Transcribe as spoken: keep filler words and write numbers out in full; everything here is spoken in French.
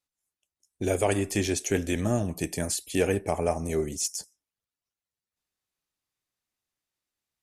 La variété gestuelle des mains ont été inspirées par l'art néo-iste.